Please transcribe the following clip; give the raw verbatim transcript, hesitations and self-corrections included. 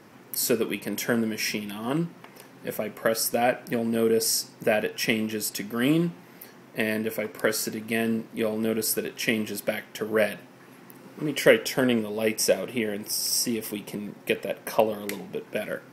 so that we can turn the machine on. If I press that, you'll notice that it changes to green, and if I press it again, you'll notice that it changes back to red. Let me try turning the lights out here and see if we can get that color a little bit better.